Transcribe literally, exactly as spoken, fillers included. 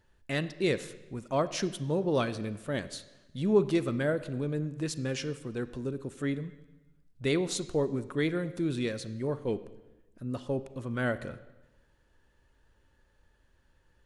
And if, with our troops mobilizing in France, you will give American women this measure for their political freedom, they will support with greater enthusiasm your hope and the hope of America.